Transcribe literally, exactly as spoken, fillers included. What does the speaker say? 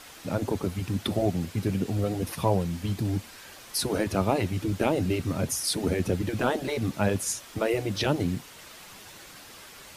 angucke, wie du Drogen, wie du den Umgang mit Frauen, wie du Zuhälterei, wie du dein Leben als Zuhälter, wie du dein Leben als Miami Gianni